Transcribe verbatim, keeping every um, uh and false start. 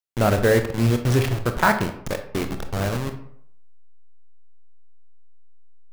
not a very convenient position for packing that cable time.